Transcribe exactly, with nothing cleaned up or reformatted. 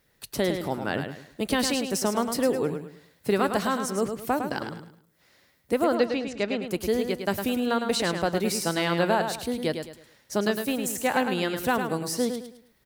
Tail kommer, men kanske inte som man tror, för det var inte han som uppfann den. Det var under finska vinterkriget när Finland bekämpade ryssarna i andra världskriget som den finska armén framgångsrikt